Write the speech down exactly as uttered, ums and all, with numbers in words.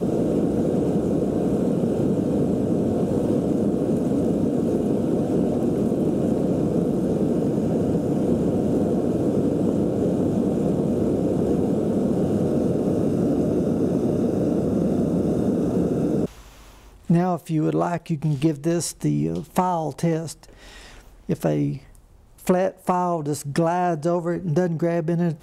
Now, if you would like, you can give this the uh, file test. If a flat file just glides over it and doesn't grab in it